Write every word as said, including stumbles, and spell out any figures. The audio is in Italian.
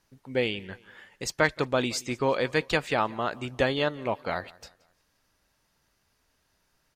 Bane, esperto balistico e vecchia fiamma di Diane Lockhart.